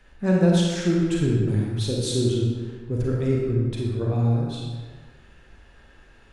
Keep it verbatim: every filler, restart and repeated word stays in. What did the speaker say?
"And that's true too, ma'am," said Susan, with her apron to her eyes.